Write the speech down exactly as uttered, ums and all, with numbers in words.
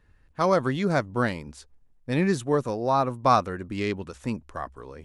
However, you have brains, and it is worth a lot of bother to be able to think properly.